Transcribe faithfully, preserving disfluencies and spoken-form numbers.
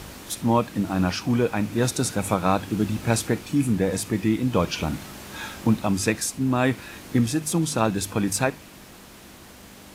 Selbstmord in einer Schule ein erstes Referat über die Perspektiven der S P D in Deutschland. Und am sechsten Mai im Sitzungssaal des Polizei